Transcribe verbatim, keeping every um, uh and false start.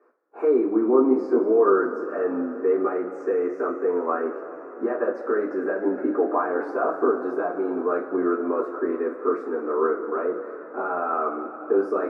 hey, we won these awards, and they might say something like, yeah, that's great. Does that mean people buy our stuff, or does that mean like we were the most creative person in the room, right? Um, it was like,